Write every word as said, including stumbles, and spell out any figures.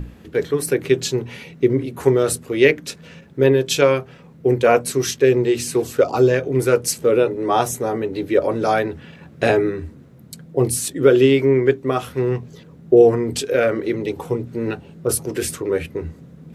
bei Klosterkitchen eben E-Commerce Projektmanager und da zuständig so für alle umsatzfördernden Maßnahmen, die wir online ähm, uns überlegen, mitmachen und ähm, eben den Kunden was Gutes tun möchten.